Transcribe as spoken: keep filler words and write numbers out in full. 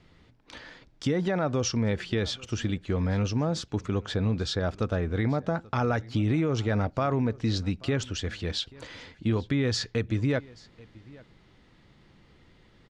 Και για να δώσουμε ευχές στους ηλικιωμένους μας που φιλοξενούνται σε αυτά τα ιδρύματα, αλλά κυρίως για να πάρουμε τις δικές τους ευχές, οι οποίες επειδή